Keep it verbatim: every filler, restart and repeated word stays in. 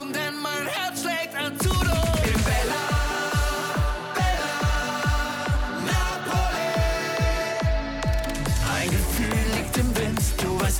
denn mein Herz schlägt Arturo. In Bella, Bella, Napoli. Ein Gefühl liegt im Wind, du weißt